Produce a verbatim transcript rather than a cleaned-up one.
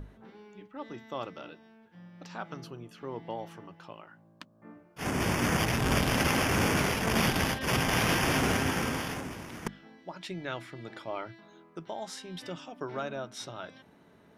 You probably thought about it. What happens when you throw a ball from a car? Watching now from the car, the ball seems to hover right outside.